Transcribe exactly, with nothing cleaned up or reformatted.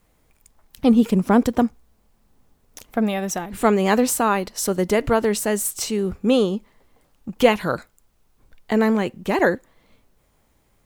And he confronted them. From the other side. From the other side. So the dead brother says to me, get her. And I'm like, get her?